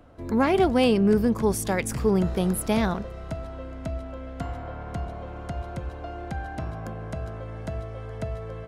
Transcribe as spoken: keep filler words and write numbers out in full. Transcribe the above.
Right away, Moving Cool starts cooling things down.